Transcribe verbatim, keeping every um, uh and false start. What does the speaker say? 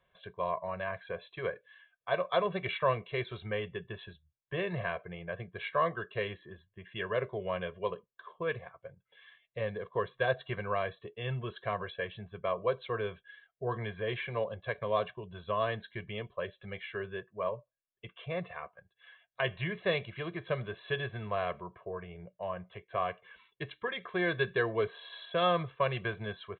law on access to it. I don't I don't think a strong case was made that this has been happening. I think the stronger case is the theoretical one of, well, it could happen. And of course, that's given rise to endless conversations about what sort of organizational and technological designs could be in place to make sure that, well, it can't happen. I do think if you look at some of the Citizen Lab reporting on TikTok, it's pretty clear that there was some funny business with